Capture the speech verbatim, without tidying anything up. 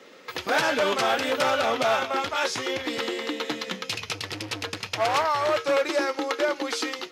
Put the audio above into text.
bẹ́ẹ̀ ló máa rí bọ́lọ́ba máa má ṣì rí. ọ̀ ó torí ẹmu dé mu ṣí.